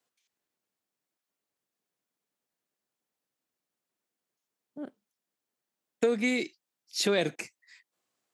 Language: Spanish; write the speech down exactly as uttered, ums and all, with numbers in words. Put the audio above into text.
Tuki Schwerk.